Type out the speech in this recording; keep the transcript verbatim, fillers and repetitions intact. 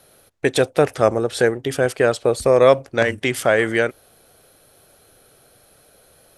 पिचहत्तर था, मतलब सेवेंटी फाइव के आसपास था, और अब नाइन्टी फाइव या